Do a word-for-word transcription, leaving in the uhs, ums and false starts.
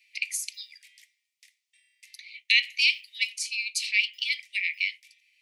explore. I'm then going to type in wagon